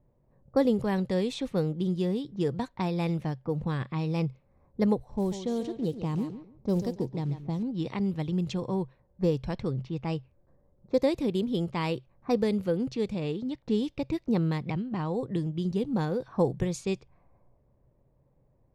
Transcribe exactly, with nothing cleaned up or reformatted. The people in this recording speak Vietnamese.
có liên quan tới số phận biên giới giữa Bắc Ireland và Cộng hòa Ireland, là một hồ sơ rất nhạy cảm trong các cuộc đàm phán giữa Anh và Liên minh châu Âu về thỏa thuận chia tay. Cho tới thời điểm hiện tại, hai bên vẫn chưa thể nhất trí cách thức nhằm mà đảm bảo đường biên giới mở hậu Brexit.